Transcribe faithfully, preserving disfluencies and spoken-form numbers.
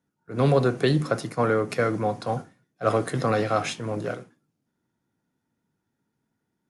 Le nombre de pays pratiquant le hockey augmentant, elle recule dans la hiérarchie mondiale.